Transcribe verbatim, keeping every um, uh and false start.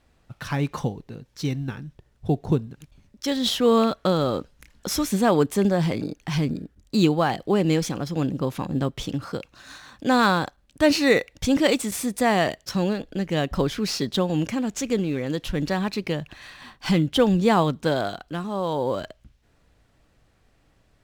开口的艰难或困难？就是说呃，说实在我真的很很意外，我也没有想到说我能够访问到平赫。那但是平赫一直是在从那个口述史中我们看到这个女人的存在，她这个很重要的，然后